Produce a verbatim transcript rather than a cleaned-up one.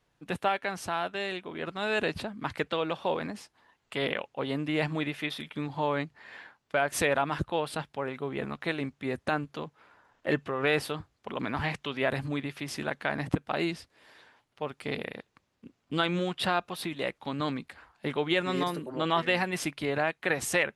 gente estaba cansada del gobierno de derecha, más que todos los jóvenes, que hoy en día es muy difícil que un joven pueda acceder a más cosas por el gobierno que le impide tanto el progreso. Por lo menos estudiar es muy difícil acá en este país, porque no hay mucha posibilidad económica. El gobierno Y no, esto no como nos que, deja ni siquiera crecer